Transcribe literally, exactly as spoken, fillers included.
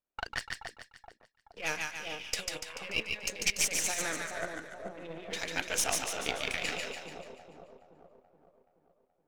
Yeah, yeah, totally. Because I remember talking about this all the time.